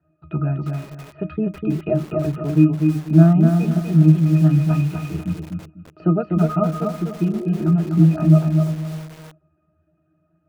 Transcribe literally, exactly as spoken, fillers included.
Portugal vertrieb die erste Euphorie. Nein, sie hatte nicht klein beigegeben. Zurück nach Hause zu ziehen, ist immer ziemlich einfach.